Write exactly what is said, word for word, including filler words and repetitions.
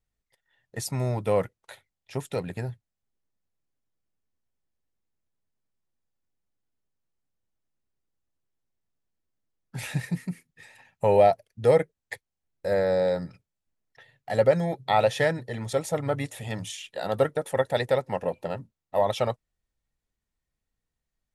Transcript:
اسمه دارك، شفته قبل كده؟ هو دارك. آه قلبانه علشان المسلسل ما بيتفهمش. يعني انا دارك ده اتفرجت عليه ثلاث مرات، تمام، او علشان أك-